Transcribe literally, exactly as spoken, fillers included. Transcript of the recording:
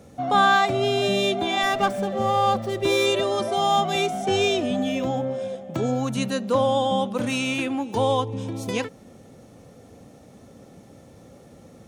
Пои небосвод бирюзовый синью, будет добрым год, снег